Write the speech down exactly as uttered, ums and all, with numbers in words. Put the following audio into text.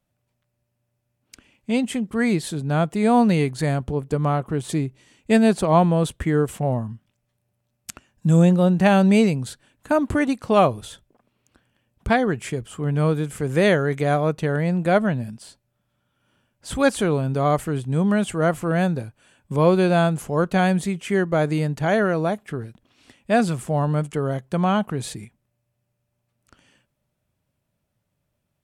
Ancient Greece is not the only example of democracy in its almost pure form. New England town meetings come pretty close. Pirate ships were noted for their egalitarian governance. Switzerland offers numerous referenda voted on four times each year by the entire electorate as a form of direct democracy.